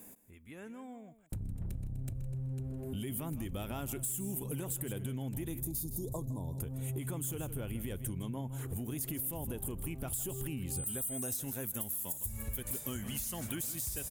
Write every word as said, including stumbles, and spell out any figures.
Eh bien non. Les vannes des barrages s'ouvrent lorsque la demande d'électricité augmente. Et comme cela peut arriver à tout moment, vous risquez fort d'être pris par surprise. La Fondation Rêve d'enfant. Faites le un huit cents deux six sept